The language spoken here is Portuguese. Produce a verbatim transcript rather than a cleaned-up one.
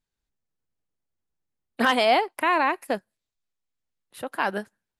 Ah, é? Caraca. Chocada.